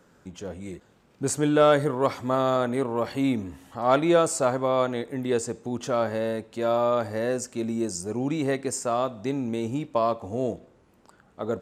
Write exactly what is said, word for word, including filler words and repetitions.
चाहिए। बिस्मिल्लाहिर्रहमानिर्रहीम। आलिया साहिबा ने इंडिया से पूछा है, क्या हैज़ के लिए ज़रूरी है कि सात दिन में ही पाक हों? अगर